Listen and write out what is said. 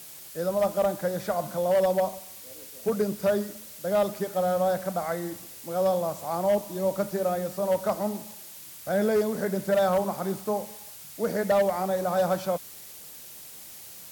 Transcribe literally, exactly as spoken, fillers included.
ciidamada qaranka iyo shacabka labadaba ku dhintay dagaalkii qaraaraha ka dhacay magaalada Laascaanood iyagoo ka tiiraysan oo ka xun ay leeyihiin wixii dhintay Ilaahay ha u naxariisto wixii dhaawacana Ilaahay ha shaafiyo